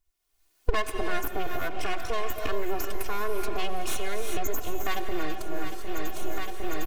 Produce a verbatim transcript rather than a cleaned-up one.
That's the last week of podcast. I'm your host, Tom, and today we're sharing business inside the night.